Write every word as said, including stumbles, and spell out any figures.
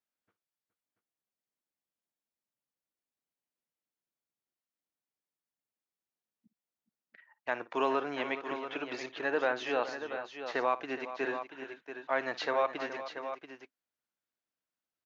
Yani buraların yemek kültürü bizimkine de benziyor aslında. Cevapi dedikleri, aynen cevapi dedik, cevapi dedik.